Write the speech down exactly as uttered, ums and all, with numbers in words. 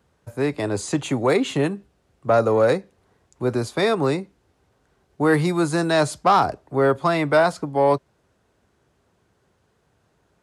and a situation, by the way, with his family, where he was in that spot where playing basketball